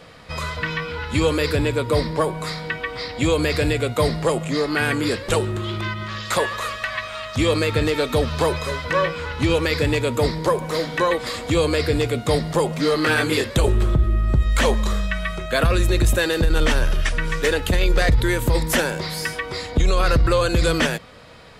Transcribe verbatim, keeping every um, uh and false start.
You'll make a nigga go broke. You'll make a nigga go broke. You remind me of dope, coke. You'll make a nigga go broke. You'll make a nigga go broke. Go broke. You'll make a nigga go broke. You remind me of dope, coke. Got all these niggas standing in the line. They done came back three or four times. You know how to blow a nigga mind.